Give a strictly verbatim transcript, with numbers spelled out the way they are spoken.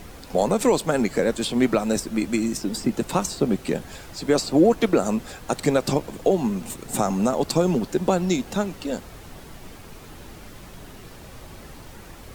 utmanande för oss människor eftersom vi ibland är, vi, vi sitter fast så mycket. Så vi har svårt ibland att kunna ta, omfamna och ta emot en, bara en ny tanke.